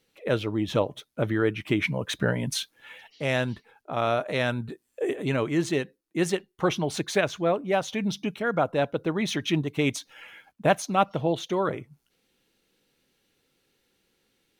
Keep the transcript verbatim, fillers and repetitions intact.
as a result of your educational experience? And uh, and you know, is it is it personal success? Well, yeah, students do care about that, but the research indicates that's not the whole story.